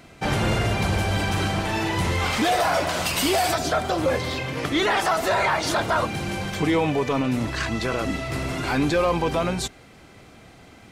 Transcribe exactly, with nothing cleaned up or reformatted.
내가 이래서 싫었던 거야. 이래서 수영이 싫었다고. 두려움보다는 간절함이, 간절함보다는